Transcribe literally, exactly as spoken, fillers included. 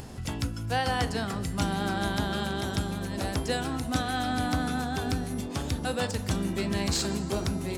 But I don't mind, I don't mind. But a combination won't be